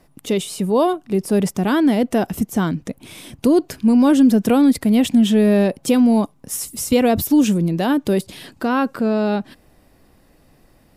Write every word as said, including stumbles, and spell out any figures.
Чаще всего лицо ресторана — это официанты. Тут мы можем затронуть, конечно же, тему сферы обслуживания, да, то есть как...